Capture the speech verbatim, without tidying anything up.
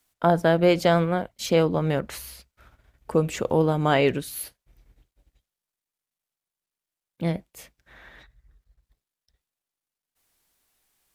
Azerbaycan'la şey olamıyoruz. Komşu olamayız. Evet.